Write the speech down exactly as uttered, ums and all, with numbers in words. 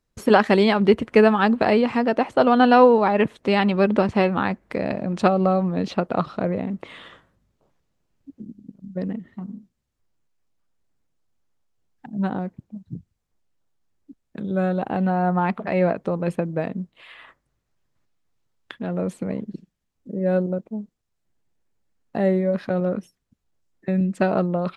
بس لا، خليني ابديتد كده معاك بأي حاجة تحصل، وانا لو عرفت يعني برضو هساعد معاك آه، ان شاء الله مش هتأخر يعني. ربنا يخليك. انا أكتر. لا لا، انا معاك في اي وقت والله صدقني. خلاص ماشي. يلا طيب. ايوه خلاص. ان شاء الله.